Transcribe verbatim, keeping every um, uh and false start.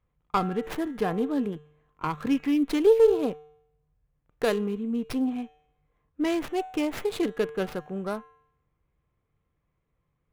امرتسر جانے والی آخری ٹرین چلی گئی ہے۔ کل میری میٹنگ ہے، میں اس میں کیسے شرکت کر سکوں گا؟